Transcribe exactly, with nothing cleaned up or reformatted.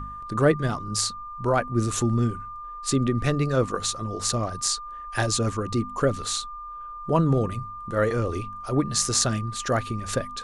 The great mountains, bright with the full moon, seemed impending over us on all sides, as over a deep crevice. One morning, very early, I witnessed the same striking effect.